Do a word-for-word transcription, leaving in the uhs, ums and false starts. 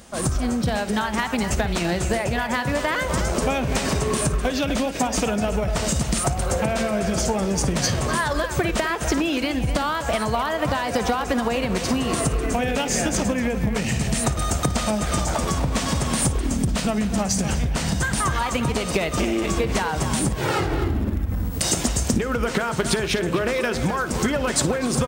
A tinge of not happiness from you. Is that you're not happy with that? Well, I usually go faster than that, but I don't know, it's just one of those things. Wow, it looks pretty fast to me. You didn't stop, and a lot of the guys are dropping the weight in between. Oh yeah, that's that's pretty good for me. Uh, not being faster. I think you did good. Good job. New to the competition, Grenada's Mark Felix wins the